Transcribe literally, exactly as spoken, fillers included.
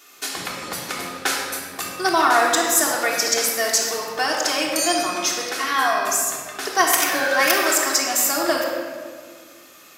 Lamaro just celebrated his thirty-fourth birthday with a lunch with pals. The basketball player was cutting a solo